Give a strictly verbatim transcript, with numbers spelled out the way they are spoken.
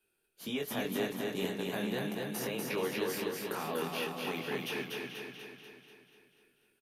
He attended the independent Saint George's College, Cambridge.